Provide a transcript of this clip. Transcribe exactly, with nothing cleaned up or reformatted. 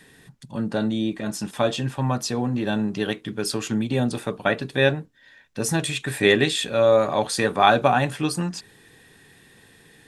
und dann die ganzen Falschinformationen, die dann direkt über Social Media und so verbreitet werden. Das ist natürlich gefährlich, äh, auch sehr wahlbeeinflussend.